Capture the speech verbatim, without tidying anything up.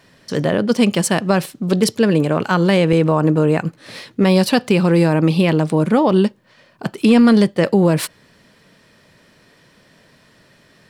Så vidare. Och då tänker jag så här, varför, det spelar väl ingen roll, alla är vi barn i början. Men jag tror att det har att göra med hela vår roll. Att är man lite oerfaren